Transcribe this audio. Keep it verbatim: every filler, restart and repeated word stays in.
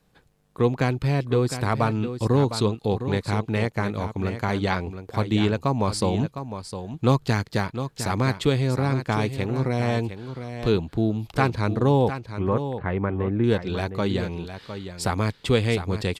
กรมการแพทย์โดยสถาบันโรคสวงอกนะครับแนะการออกกำลังกายอย่างพอดีและก็เหมาะสมนอกจากจะสามารถช่วยให้ร่างกายแข็งแรงเพิ่มภูมิต้านทานโรคลดไขมันในเลือดและก็ยังสามารถช่วยให้หัวใจ